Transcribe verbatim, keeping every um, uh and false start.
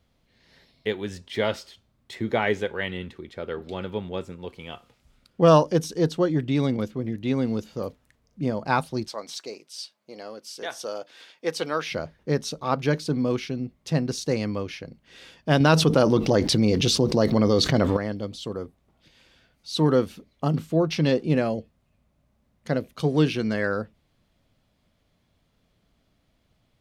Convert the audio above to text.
It was just two guys that ran into each other. One of them wasn't looking up. Well, it's it's what you're dealing with when you're dealing with uh, you know, athletes on skates. You know, it's it's yeah. uh, it's inertia. It's objects in motion tend to stay in motion, and that's what that looked like to me. It just looked like one of those kind of random sort of sort of unfortunate, you know, kind of collision there.